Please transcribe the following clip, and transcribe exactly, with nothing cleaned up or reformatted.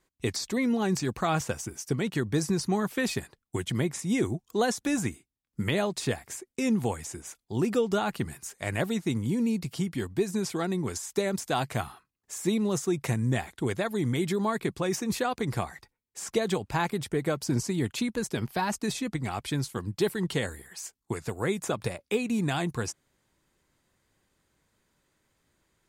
It streamlines your processes to make your business more efficient, which makes you less busy. Mail checks, invoices, legal documents, and everything you need to keep your business running with Stamps dot com. Seamlessly connect with every major marketplace and shopping cart. Schedule package pickups and see your cheapest and fastest shipping options from different carriers with rates up to eighty-nine percent.